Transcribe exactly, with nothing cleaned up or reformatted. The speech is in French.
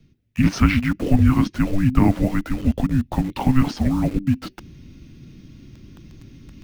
Il s'agit du premier astéroïde à avoir été reconnu comme traversant l'orbite